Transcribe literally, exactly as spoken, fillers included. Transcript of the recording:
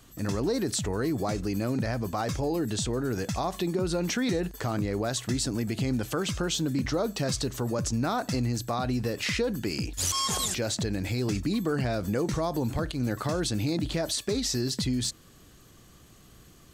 In a related story, widely known to have a bipolar disorder that often goes untreated, Kanye West recently became the first person to be drug tested for what's not in his body that should be. Justin and Hailey Bieber have no problem parking their cars in handicapped spaces to